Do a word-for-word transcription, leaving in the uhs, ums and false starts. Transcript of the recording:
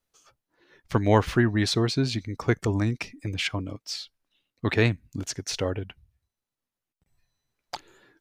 For more free resources, you can click the link in the show notes. Okay, let's get started.